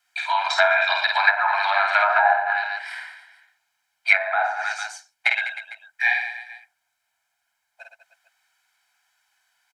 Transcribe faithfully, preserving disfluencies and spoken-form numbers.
y podemos saber dónde ponerlo cuando van a trabajar. Y además, además el, el, el,